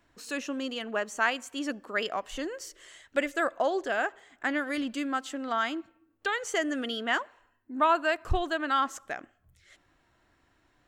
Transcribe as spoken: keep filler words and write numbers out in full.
social media and websites, these are great options. But if they're older and don't really do much online, don't send them an email. Rather, call them and ask them.